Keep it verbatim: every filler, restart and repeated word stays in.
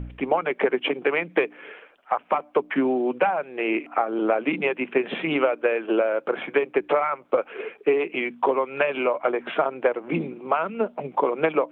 testimone che recentemente ha fatto più danni alla linea difensiva del presidente Trump e il colonnello Alexander Vindman, un colonnello